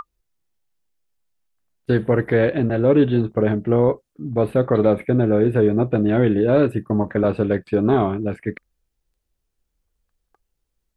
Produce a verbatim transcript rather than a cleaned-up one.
Sí, porque en el Origins, por ejemplo, vos te acordás que en el Odyssey uno tenía habilidades y como que las seleccionaba, las que